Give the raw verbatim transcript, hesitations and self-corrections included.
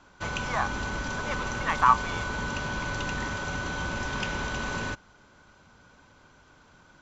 เนี่ยแล้วเนี่ยมึงที่ไหนสามปี